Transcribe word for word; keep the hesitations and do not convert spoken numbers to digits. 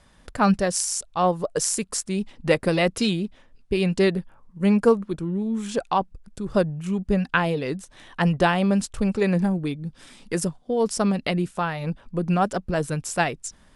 Countess of sixty, décolleté, painted, wrinkled with rouge up to her drooping eyelids, and diamonds twinkling in her wig, is wholesome and edifying, but not a pleasant sight.